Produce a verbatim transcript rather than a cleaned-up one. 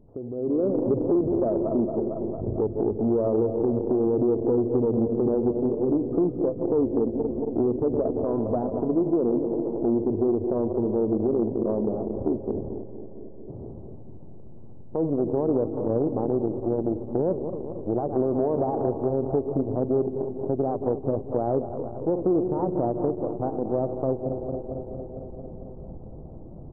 Sebenarnya betul tidak Portugal thinking orientation and you can oversee any preset station. You will take that song back to the beginning, so you can hear the song from the very beginning on that station. Thank you for joining us today. My name is Jeremy Smith. If you'd like to learn more about this Ram fifteen hundred, take it out for a test drive. Feel free to contact us at Platinum Glass Pricing.